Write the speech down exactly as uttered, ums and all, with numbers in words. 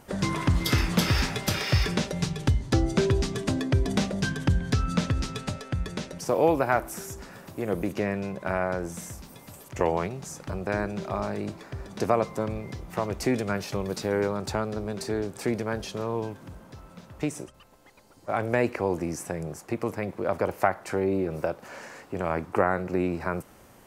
So all the hats, you know, begin as drawings, and then I develop them from a two-dimensional material and turn them into three-dimensional pieces. I make all these things. People think I've got a factory and that, you know, I grandly hand